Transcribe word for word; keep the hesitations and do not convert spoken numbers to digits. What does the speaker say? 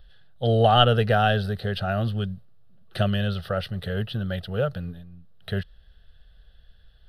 a lot of the guys that coach Highlands would come in as a freshman coach and then make their way up and, and coach